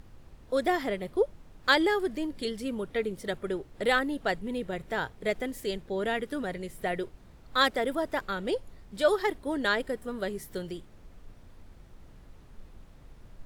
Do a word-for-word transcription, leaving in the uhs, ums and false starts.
ఉదాహరణకు, అల్లావుద్దీన్ ఖిల్జీ ముట్టడించినప్పుడు రాణి పద్మిని భర్త రతన్ సేన్ పోరాడుతూ మరణిస్తాడు, ఆ తరువాత ఆమె జౌహర్కు నాయకత్వం వహిస్తుంది.